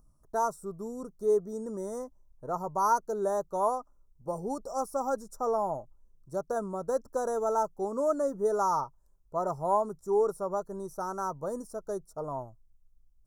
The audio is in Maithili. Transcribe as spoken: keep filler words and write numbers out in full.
एकटा सुदूर केबिनमे रहबाक लऽ कऽ बहुत असहज छलहुँ, जतय मदति करयवला कोनो नहि भेलाह, पर हम चोर सभक निशाना बनि सकैत छलहुँ।